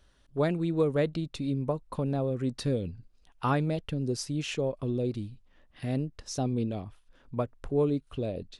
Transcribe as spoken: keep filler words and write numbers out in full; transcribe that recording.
When we were ready to embark on our return, I met on the seashore a lady, handsome enough, but poorly clad.